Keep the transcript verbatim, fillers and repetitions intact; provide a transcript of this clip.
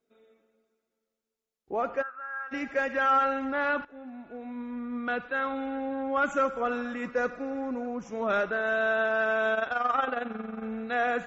وكذلك جعلناكم أمة وسطا لتكونوا شهداء على الناس